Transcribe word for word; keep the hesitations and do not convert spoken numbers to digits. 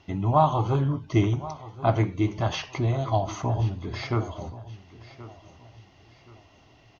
est noir velouté avec des taches claires en forme de chevron.